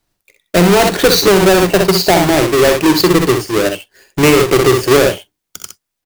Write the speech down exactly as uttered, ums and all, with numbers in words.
Enwad Cristnogol Protestannaidd yw Eglwys y Bedyddwyr, neu'r Bedyddwyr.